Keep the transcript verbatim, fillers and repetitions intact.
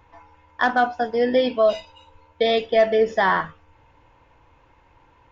albums on the new label, Big Ibiza.